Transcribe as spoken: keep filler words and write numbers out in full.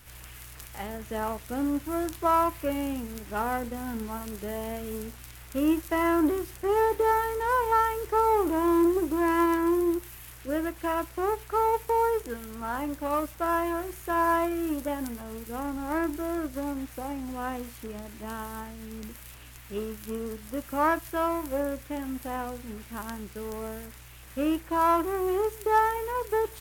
As Elkins was walking the garden one day, he found his fair Dinah lying cold on the ground, with a cup of cold poison lying close by her side, and a note on her bosom saying why she had died. He viewed the corpse over ten thousand times o'er. He called her his Dinah, but